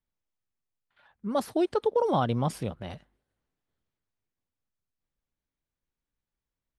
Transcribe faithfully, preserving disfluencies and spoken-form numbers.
まあそういったところもありますよね。